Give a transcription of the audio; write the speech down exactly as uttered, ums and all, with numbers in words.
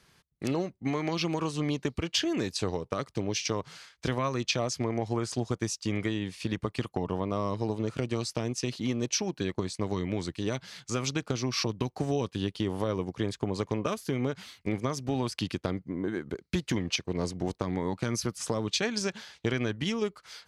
Ну, ми можемо розуміти причини цього, так? Тому що тривалий час ми могли слухати Стінга і Філіпа Кіркорова на головних радіостанціях і не чути якоїсь нової музики. Я завжди кажу, що до квот, які ввели в українському законодавстві, ми, в нас було скільки там, Пітюнчик у нас був, там Кен Святослав Чельзи, Ірина Білик,